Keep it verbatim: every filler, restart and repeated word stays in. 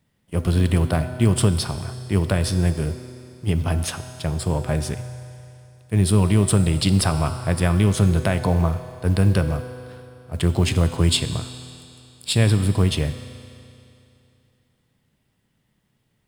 又不是六代六寸长啊，六代是那个面板厂，讲错了，拍谁？跟你说有六寸累金厂嘛，还这样六寸的代工嘛，等等等嘛，啊，就过去都在亏钱嘛，现在是不是亏钱？